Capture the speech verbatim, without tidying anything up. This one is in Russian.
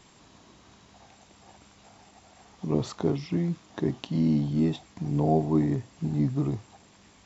расскажи какие есть новые игры